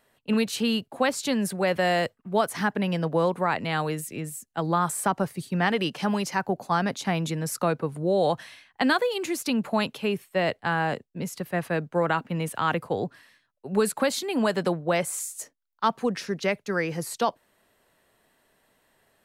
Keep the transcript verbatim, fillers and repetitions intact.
in which he questions whether what's happening in the world right now is, is a last supper for humanity. Can we tackle climate change in the scope of war? Another interesting point, Keith, that uh, Mister Pfeffer brought up in this article was questioning whether the West's upward trajectory has stopped